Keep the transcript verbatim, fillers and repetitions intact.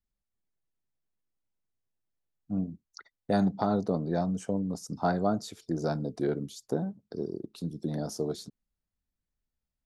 Hımm. Yani, pardon, yanlış olmasın, hayvan çiftliği zannediyorum işte, eee, ikinci. Dünya Savaşı'nın